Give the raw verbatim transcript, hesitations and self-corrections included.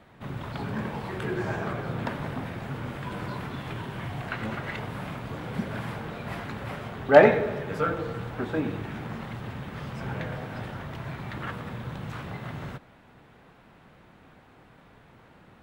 Ready? Yes, sir. Proceed.